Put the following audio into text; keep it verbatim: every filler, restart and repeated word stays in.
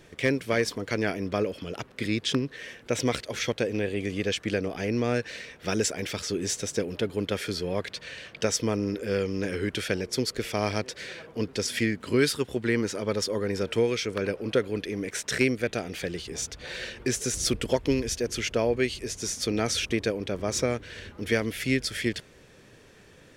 kennt, weiß, man kann ja einen Ball auch mal abgrätschen. Das macht auf Schotter in der Regel jeder Spieler nur einmal, weil es einfach so ist, dass der Untergrund dafür sorgt, dass man ähm, eine erhöhte Verletzungsgefahr hat. Und das viel größere Problem ist aber das Organisatorische, weil der Untergrund eben extrem wetteranfällig ist. Ist es zu trocken, ist er zu staubig, ist es zu nass, steht er unter Wasser und wir haben viel zu viel